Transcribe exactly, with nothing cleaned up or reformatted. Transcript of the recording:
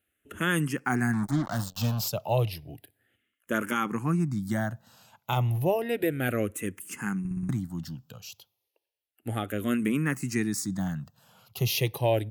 پنج علندو از جنس عاج بود. در قبرهای دیگر اموال به مراتب کمتری وجود داشت. محققان به این نتیجه رسیدند که شکار